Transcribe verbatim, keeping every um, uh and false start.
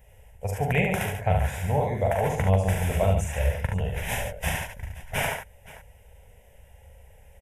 Das Problem ist bekannt, nur über Ausmaß und Relevanz der Unregelmäßigkeiten.